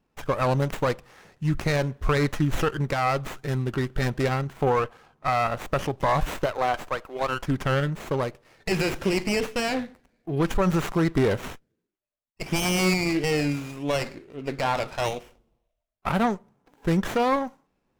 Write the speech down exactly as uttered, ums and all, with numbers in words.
elements. Like you can pray to certain gods in the Greek pantheon for uh, special buffs that last like one or two turns. So like, is Asclepius there? Which one's Asclepius? He is like the god of health. I don't think so.